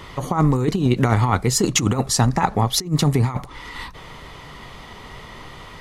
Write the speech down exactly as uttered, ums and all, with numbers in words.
Khoa mới thì đòi hỏi cái sự chủ động sáng tạo của học sinh trong việc học.